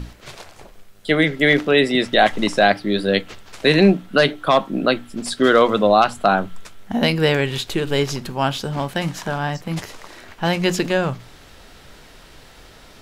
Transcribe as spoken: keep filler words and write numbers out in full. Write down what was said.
Can we can we please use Yakety Sax music? They didn't like cop like screw it over the last time. I think they were just too lazy to watch the whole thing, so I think I think it's a go.